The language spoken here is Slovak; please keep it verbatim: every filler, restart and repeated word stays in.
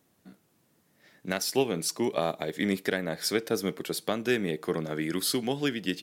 Na Slovensku a aj v iných krajinách sveta sme počas pandémie koronavírusu mohli vidieť